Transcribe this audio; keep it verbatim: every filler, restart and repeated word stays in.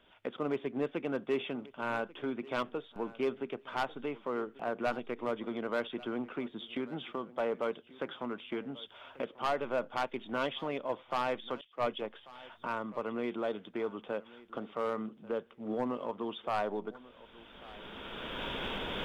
It's going to be a significant addition uh, to the campus. Will give the capacity for Atlantic Ecological University to increase the students for, by about six hundred students. It's part of a package nationally of five such projects, um, but I'm really delighted to be able to confirm that one of those five will be